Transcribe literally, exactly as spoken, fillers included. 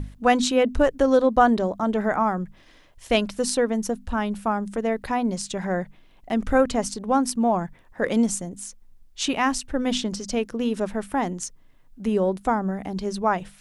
When she had put the little bundle under her arm, thanked the servants of Pine Farm for their kindness to her, and protested once more her innocence, she asked permission to take leave of her friends, the old farmer and his wife.